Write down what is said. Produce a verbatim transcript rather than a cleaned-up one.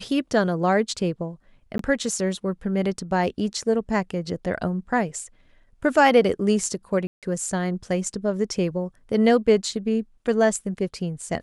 heaped on a large table, and purchasers were permitted to buy each little package at their own price, provided at least according to a sign placed above the table that no bid should be for less than fifteen cents.